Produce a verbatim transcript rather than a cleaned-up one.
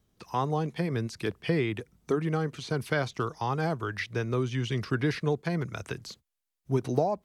Online payments get paid thirty-nine percent faster on average than those using traditional payment methods. With law